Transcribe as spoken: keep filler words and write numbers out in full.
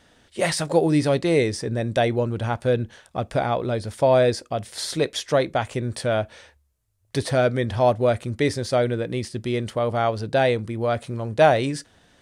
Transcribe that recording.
yes, I've got all these ideas. And then day one would happen. I'd put out loads of fires. I'd slip straight back into determined, hardworking business owner that needs to be in twelve hours a day and be working long days.